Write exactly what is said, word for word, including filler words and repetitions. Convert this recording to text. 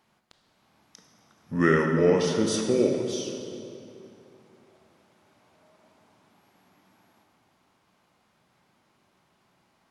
Where was his horse?